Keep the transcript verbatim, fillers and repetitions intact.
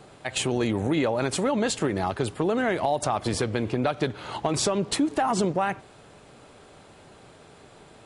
actually real, and it's a real mystery now because preliminary autopsies have been conducted on some two thousand black